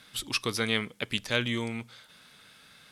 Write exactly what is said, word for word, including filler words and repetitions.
z uszkodzeniem epitelium,